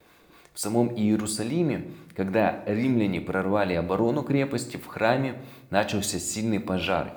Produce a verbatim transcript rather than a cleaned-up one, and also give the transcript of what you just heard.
В самом Иерусалиме, когда римляне прорвали оборону крепости, в храме начался сильный пожар.